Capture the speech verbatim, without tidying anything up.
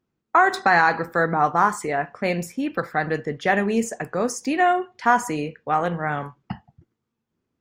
Art biographer Malvasia claims he befriended the Genoese Agostino Tassi while in Rome.